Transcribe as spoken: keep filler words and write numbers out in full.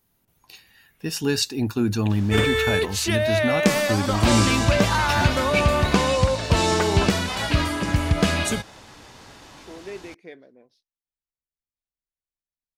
This list includes only major titles, and it does not include a women's challenge. Sholay देखे मैंने